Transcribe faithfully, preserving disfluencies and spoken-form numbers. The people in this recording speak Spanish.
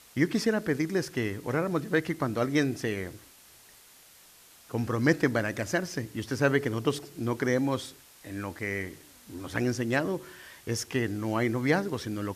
Yo quisiera pedirles que oráramos. Ya ve que cuando alguien se compromete para casarse, y usted sabe que nosotros no creemos en lo que nos han enseñado, es que no hay noviazgo, sino lo